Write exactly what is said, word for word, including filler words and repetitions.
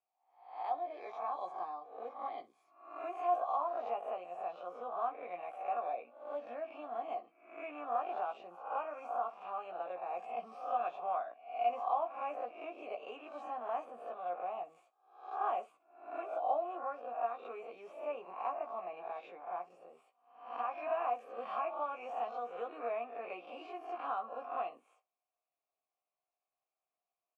Elevate your travel style with Quince. Quince has all the jet-setting essentials you'll want for your next getaway, like European linen, premium luggage options, buttery soft Italian leather bags, and so much more. And it's all priced at fifty to eighty percent less than similar brands. Plus, Quince only works with factories that use safe and ethical manufacturing practices. Pack your bags with high-quality essentials you'll be wearing for vacations to come with Quince.